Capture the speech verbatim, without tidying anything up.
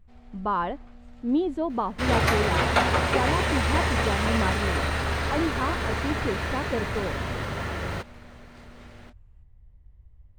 बाळ, मी जो बाहुला केला त्याला तुझ्या पित्याने मारले आणि हा अशी चेष्टा करतो.